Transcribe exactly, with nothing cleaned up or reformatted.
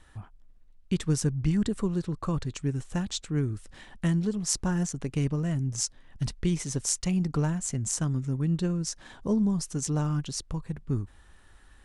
It was a beautiful little cottage with a thatched roof, and little spires at the gable ends, and pieces of stained glass in some of the windows, almost as large as pocket books.